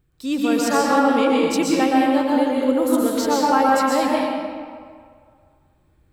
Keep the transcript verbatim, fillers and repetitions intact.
की वर्षावन में जिप लाइनक लेल कोनो सुरक्षा उपाय छैक?